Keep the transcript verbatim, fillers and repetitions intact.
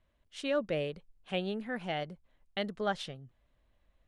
She obeyed, hanging her head and blushing.